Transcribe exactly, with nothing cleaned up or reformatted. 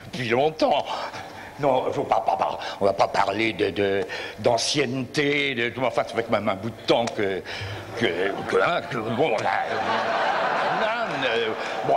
Depuis longtemps. Non, faut pas, pas, pas, on va pas parler de, de, d'ancienneté, de tout. Enfin, ça fait quand même un bout de temps que, que, que, hein, que bon, là, euh, euh, bon.